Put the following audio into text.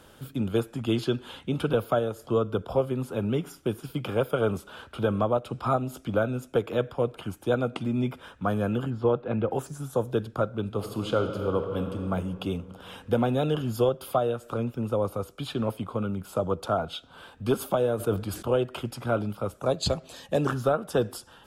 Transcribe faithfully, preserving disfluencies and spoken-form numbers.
investigation into the fires throughout the province and makes specific reference to the Mmabatho Palms, Pilanesberg Airport, Christiana Clinic, Manyane Resort, and the offices of the Department of Social Development in Mahikeng. The Manyane Resort fire strengthens our suspicion of economic sabotage. These fires have destroyed critical infrastructure and resulted